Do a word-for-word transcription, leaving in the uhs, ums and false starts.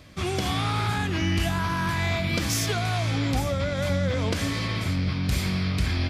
One life's a world.